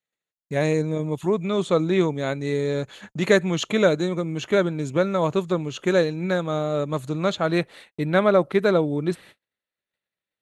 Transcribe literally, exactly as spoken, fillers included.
يعني المفروض نوصل ليهم يعني. دي كانت مشكلة، دي كانت مشكلة بالنسبة لنا وهتفضل مشكلة لأننا ما ما فضلناش عليه. إنما لو كده، لو